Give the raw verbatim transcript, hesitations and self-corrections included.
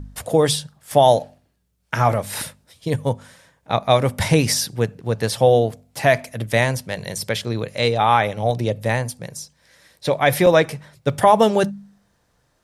of course, fall out of, you know, out of pace with, with this whole tech advancement, especially with A I and all the advancements. So I feel like the problem with